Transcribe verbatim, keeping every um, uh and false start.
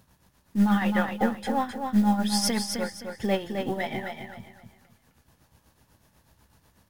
Neither Ottawa nor Sherbrooke play well.